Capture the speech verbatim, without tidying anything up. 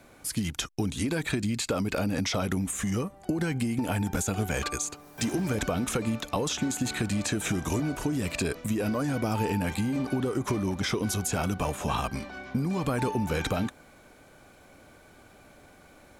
es gibt und jeder Kredit damit eine Entscheidung für oder gegen eine bessere Welt ist. Die Umweltbank vergibt ausschließlich Kredite für grüne Projekte wie erneuerbare Energien oder ökologische und soziale Bauvorhaben. Nur bei der Umweltbank